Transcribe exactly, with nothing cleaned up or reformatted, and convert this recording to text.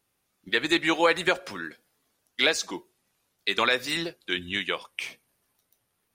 Il avait des bureaux à Liverpool, Glasgow et dans la ville de New York.